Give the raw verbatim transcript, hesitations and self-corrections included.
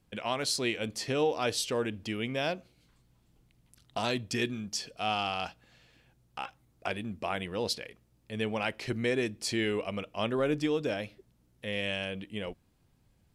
And honestly, until I started doing that, I didn't, uh, I, I didn't buy any real estate. And then when I committed to, I'm going to underwrite a deal a day, and, you know,